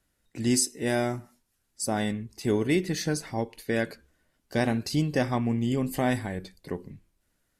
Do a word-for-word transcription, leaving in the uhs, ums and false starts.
ließ er sein theoretisches Hauptwerk "Garantien der Harmonie und Freiheit" drucken.